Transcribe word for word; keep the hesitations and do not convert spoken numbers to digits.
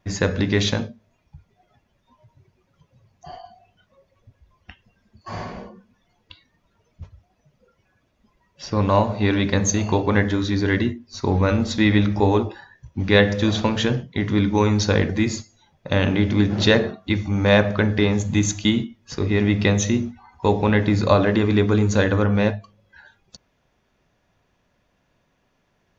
this application. So now here we can see coconut juice is ready. So once we will call get juice function, it will go inside this and it will check if map contains this key. So here we can see coconut is already available inside our map.